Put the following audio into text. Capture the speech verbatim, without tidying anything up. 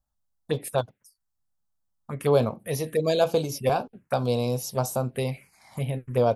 Exacto. Aunque bueno, ese tema de la felicidad también es bastante debatible.